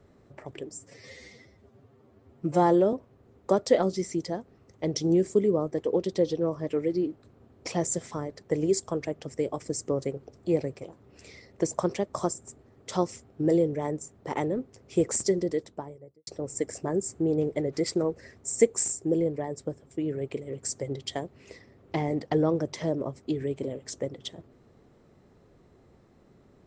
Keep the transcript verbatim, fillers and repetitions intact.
problems. Valo got to L G SETA and knew fully well that the Auditor General had already classified the lease contract of their office building irregular. This contract costs twelve million rands per annum. He extended it by an additional six months, meaning an additional six million rands worth of irregular expenditure and a longer term of irregular expenditure.